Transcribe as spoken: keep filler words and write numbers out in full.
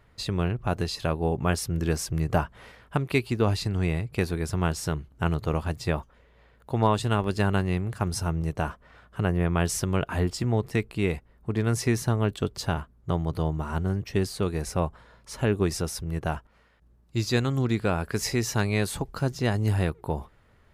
심을 받으시라고 말씀드렸습니다. 함께 기도하신 후에 계속해서 말씀 나누도록 하지요. 고마우신 아버지 하나님 감사합니다. 하나님의 말씀을 알지 못했기에 우리는 세상을 쫓아 너무도 많은 죄 속에서 살고 있었습니다. 이제는 우리가 그 세상에 속하지 아니하였고